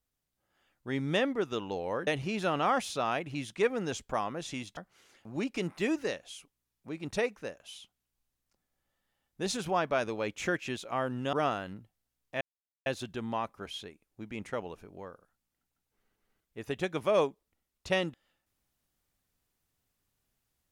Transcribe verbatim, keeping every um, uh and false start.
Remember the Lord, that He's on our side. He's given this promise. He's, we can do this. We can take this. This is why, by the way, churches are not run as, as a democracy. We'd be in trouble if it were. If they took a vote, ten